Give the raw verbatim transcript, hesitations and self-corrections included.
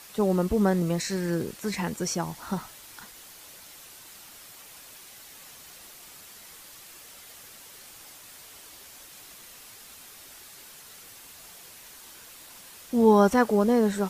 就我们部门里面是自产自销哈。我在国内的时候，